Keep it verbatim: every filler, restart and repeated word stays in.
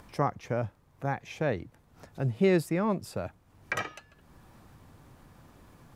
structure that shape? And here's the answer.